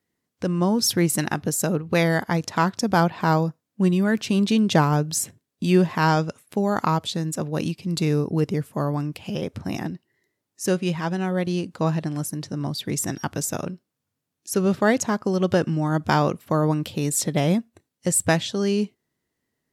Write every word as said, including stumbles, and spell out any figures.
the most recent episode where I talked about how when you are changing jobs, you have four options of what you can do with your four oh one k plan. So if you haven't already, go ahead and listen to the most recent episode. So before I talk a little bit more about four oh one k's today, especially